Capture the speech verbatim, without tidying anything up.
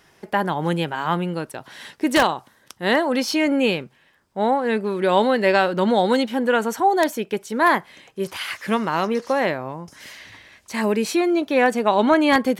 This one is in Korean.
했다는 어머니의 마음인 거죠. 그죠? 에? 우리 시은님. 어, 그리고 우리 어머니, 내가 너무 어머니 편들어서 서운할 수 있겠지만, 이게 다 그런 마음일 거예요. 자, 우리 시은님께요. 제가 어머니한테